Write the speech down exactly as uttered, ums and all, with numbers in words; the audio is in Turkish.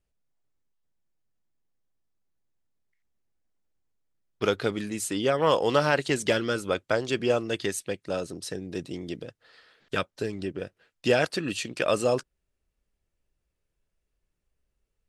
Bırakabildiyse iyi ama ona herkes gelmez bak. Bence bir anda kesmek lazım senin dediğin gibi. Yaptığın gibi. Diğer türlü çünkü azalt